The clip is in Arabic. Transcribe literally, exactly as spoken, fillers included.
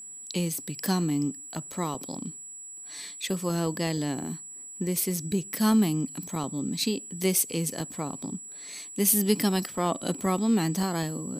is becoming a problem. شوفوا هاو قال this is becoming a problem ماشي this is a problem. this is becoming a problem معناتها راهو